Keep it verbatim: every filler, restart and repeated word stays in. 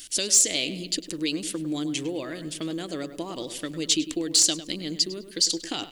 So saying, he took the ring from one drawer and from another a bottle from which he poured something into a crystal cup.